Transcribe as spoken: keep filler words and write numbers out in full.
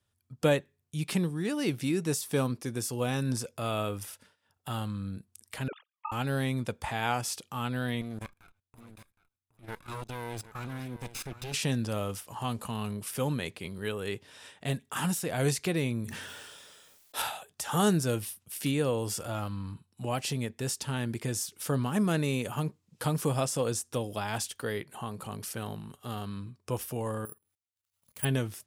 but you can really view this film through this lens of um, kind of honoring the past, honoring your elders, honoring the traditions of Hong Kong filmmaking, really. And honestly, I was getting tons of feels um, watching it this time, because for my money, Hong Kung Fu Hustle is the last great Hong Kong film um, before kind of